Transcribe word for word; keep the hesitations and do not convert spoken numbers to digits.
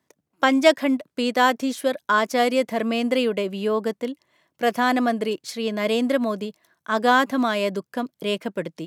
പഞ്ചഖണ്ഡ് പീതാധീശ്വർ ആചാര്യ ധർമേന്ദ്രയുടെ വിയോഗത്തിൽ പ്രധാനമന്ത്രി ശ്രീ നരേന്ദ്ര മോദി അഗാധമായ ദുഃഖം രേഖപ്പെടുത്തി.